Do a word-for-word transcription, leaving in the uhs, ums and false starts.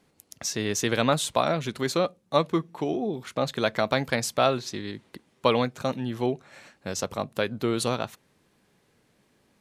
C'est, c'est vraiment super. J'ai trouvé ça un peu court. Je pense que la campagne principale, c'est pas loin de trente niveaux. Euh, ça prend peut-être deux heures à faire.